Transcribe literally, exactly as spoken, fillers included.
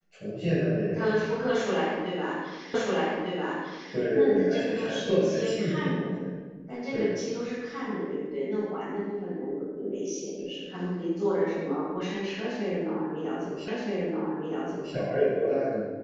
重现的那种。他们复刻出来的，对吧？出来的，对吧？那对对对，而且这个都还做得还是一些清楚。看的，对。但这个对。这些都是看的，对不对？那玩的部分呢，有有哪些？就是他们可以坐着什么过山车去热闹，还没了解过，车去热闹还没了解过。小孩有多大呢？